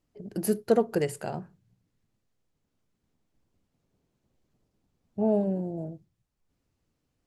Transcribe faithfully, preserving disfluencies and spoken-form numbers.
ずっとロックですか？おー。